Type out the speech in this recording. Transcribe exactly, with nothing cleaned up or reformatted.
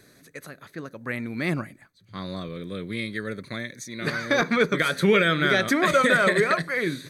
it's like I feel like a brand new man right now. SubhanAllah, but look, we ain't get rid of the plants, you know what I mean? We got two of them now. We got two of them now. We upgraded.